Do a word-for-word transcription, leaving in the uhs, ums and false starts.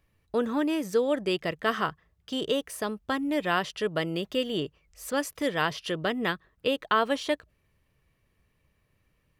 उन्होंने ज़ोर देकर कहा कि एक संपन्न राष्ट्र बनने के लिए स्वस्थ राष्ट्र बनना एक आवश्यक